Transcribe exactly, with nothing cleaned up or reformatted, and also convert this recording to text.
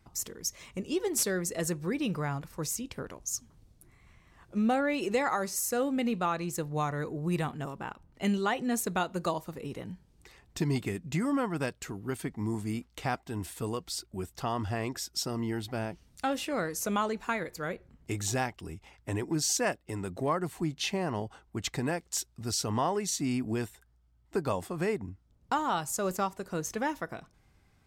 lobsters, and even serves as a breeding ground for sea turtles. Murray, there are so many bodies of water we don't know about. Enlighten us about the Gulf of Aden. Tamika, do you remember that terrific movie, Captain Phillips, with Tom Hanks some years back? Oh, sure. Somali pirates, right? Exactly. And it was set in the Guardafui Channel, which connects the Somali Sea with the Gulf of Aden. Ah, so it's off the coast of Africa.